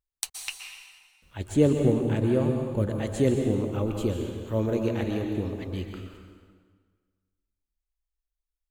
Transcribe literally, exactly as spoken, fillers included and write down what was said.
Achiel kuom ariyo kod achiel kuom auchiel romre gi ariyo kuom adek.